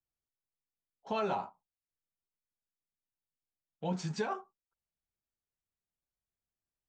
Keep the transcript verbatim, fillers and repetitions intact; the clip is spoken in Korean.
코알라. 어, 진짜?